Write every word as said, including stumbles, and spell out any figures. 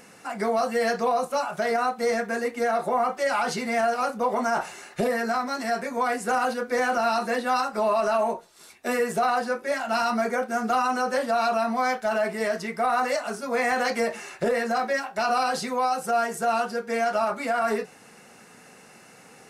قوازي توسع فياتي بلكي اخواتي عشيني اصبغنا هلا من يدقو ايساج بيرا دجا دولو ايساج بيرا مقردن دانا دجارة مويقرقي جيكالي ازويرقي هلا بيقراشي واسا ايساج بيرا بيايد